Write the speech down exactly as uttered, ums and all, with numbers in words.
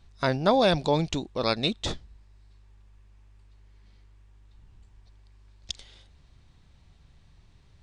and now I am going to run it.